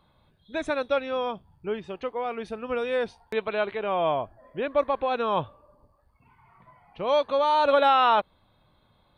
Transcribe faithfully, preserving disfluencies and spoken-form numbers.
de San Antonio. Lo hizo Chocobar, lo hizo el número diez. Bien para el arquero. Bien por Papuano. Chocobar, golazo.